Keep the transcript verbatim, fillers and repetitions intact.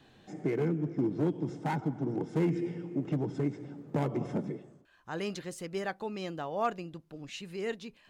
Esperando que os outros façam por vocês o que vocês podem fazer. Além de receber a comenda Ordem do Ponche Verde,